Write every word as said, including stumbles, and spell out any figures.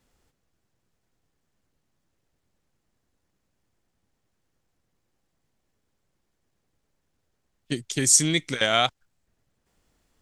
Ke- Kesinlikle ya.